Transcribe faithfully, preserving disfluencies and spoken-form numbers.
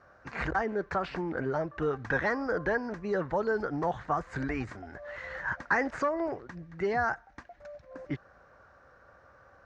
kleine Taschenlampe brennen, denn wir wollen noch was lesen. Ein Song, der